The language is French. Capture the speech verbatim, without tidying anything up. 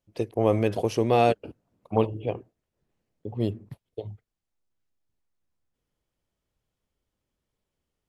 Peut-être qu'on va me mettre au chômage. Comment le faire? Donc oui.